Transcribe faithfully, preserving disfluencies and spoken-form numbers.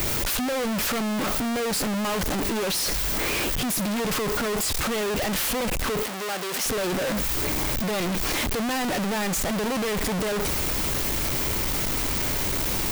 flowing from nose and mouth and ears. His beautiful coat sprayed and flecked with bloody slaver. Then the man advanced and deliberately dealt